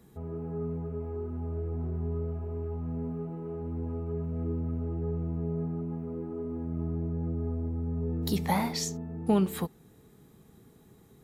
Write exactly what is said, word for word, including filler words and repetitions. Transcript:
Quizás un futuro.